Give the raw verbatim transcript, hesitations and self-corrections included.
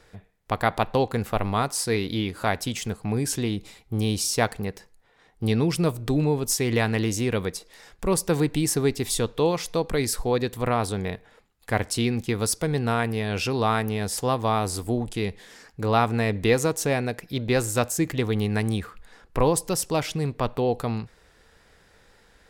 пока поток информации и хаотичных мыслей не иссякнет. Не нужно вдумываться или анализировать, просто выписывайте все то, что происходит в разуме. Картинки, воспоминания, желания, слова, звуки. Главное, без оценок и без зацикливаний на них, просто сплошным потоком.